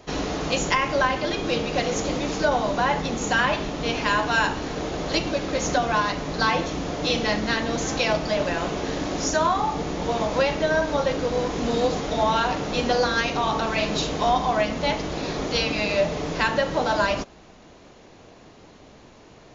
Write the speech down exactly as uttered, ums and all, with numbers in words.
It's act like a liquid because it can be flow, but inside they have a liquid crystalline in the nanoscale level. So well, when the molecule move or in the line or arrange or oriented, they will have the polarized